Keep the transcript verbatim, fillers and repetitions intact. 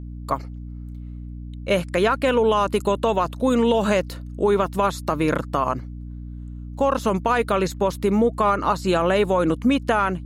Ehkä jakelulaatikot ovat kuin lohet uivat vastavirtaan. Korson paikallispostin mukaan asialle ei voinut mitään